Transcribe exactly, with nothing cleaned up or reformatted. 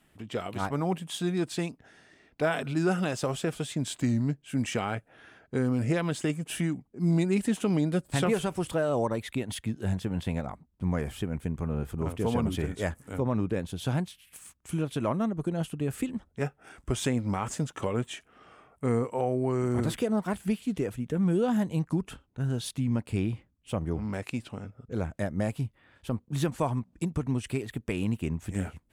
Jarvis. På nogle af de tidligere ting, der leder han altså også efter sin stemme, synes jeg. Øh, men her er man slet ikke i tvivl. Men ikke desto mindre... Han så... bliver så frustreret over, at der ikke sker en skid, at han simpelthen tænker, nej, nu må jeg simpelthen finde på noget fornuftigt. Ja, får man til. Ja, får man uddannelse. Så han flytter til London og begynder at studere film. Ja, på Saint Martin's College. Øh, og, øh... og der sker noget ret vigtigt der, fordi der møder han en gut, der hedder Steve McKay, som jo... Mackie, tror jeg. Eller ja, Mackie, som ligesom får ham ind på den musikalske bane igen, fordi... Ja.